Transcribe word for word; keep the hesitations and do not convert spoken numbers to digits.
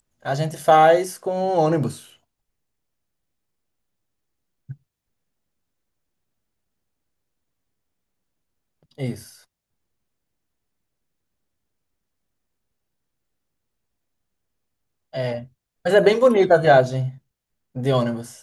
A gente faz com ônibus. Isso. É. Mas é bem bonita a viagem de ônibus.